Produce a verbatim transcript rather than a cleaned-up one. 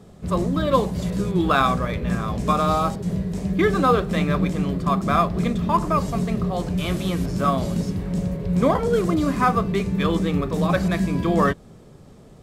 It's a little too loud right now, but uh, here's another thing that we can talk about. We can talk about something called ambient zones. Normally when you have a big building with a lot of connecting doors,